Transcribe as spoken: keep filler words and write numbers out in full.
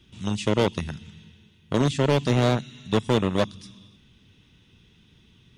من شروطها، ومن شروطها دخول الوقت